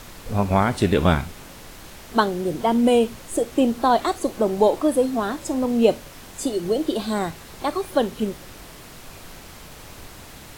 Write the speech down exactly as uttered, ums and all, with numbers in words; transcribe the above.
hoang hóa trên địa bàn. Bằng niềm đam mê, sự tìm tòi áp dụng đồng bộ cơ giới hóa trong nông nghiệp, chị Nguyễn Thị Hà đã góp phần hình